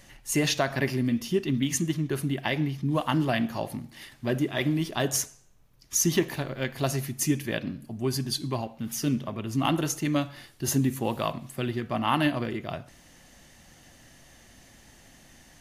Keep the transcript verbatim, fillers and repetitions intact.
sehr stark reglementiert. Im Wesentlichen dürfen die eigentlich nur Anleihen kaufen, weil die eigentlich als sicher klassifiziert werden, obwohl sie das überhaupt nicht sind. Aber das ist ein anderes Thema, das sind die Vorgaben. Völlige Banane, aber egal.